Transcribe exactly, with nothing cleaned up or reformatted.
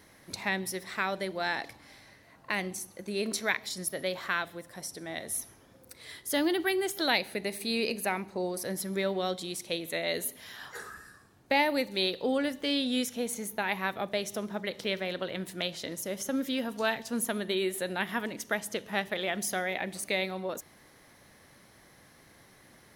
in terms of how they work and the interactions that they have with customers. So I'm going to bring this to life with a few examples and some real-world use cases. Bear with me, all of the use cases that I have are based on publicly available information. So if some of you have worked on some of these and I haven't expressed it perfectly, I'm sorry, I'm just going on what's